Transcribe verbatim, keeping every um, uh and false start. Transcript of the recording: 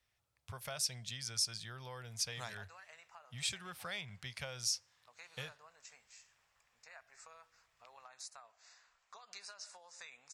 professing Jesus as your Lord and Savior, right. you should refrain because okay, because it, I don't want to change. Okay, I prefer my own lifestyle. God gives us four things